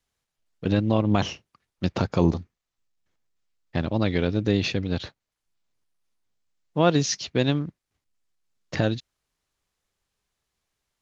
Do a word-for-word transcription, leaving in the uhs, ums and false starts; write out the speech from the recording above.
Böyle normal mi takıldın? Yani ona göre de değişebilir. Ama risk benim tercih